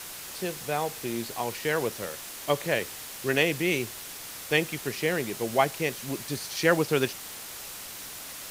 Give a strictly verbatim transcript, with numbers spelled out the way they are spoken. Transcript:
Tip Val, please. I'll share with her. Okay, Renee B, thank you for sharing it, but why can't you just share with her that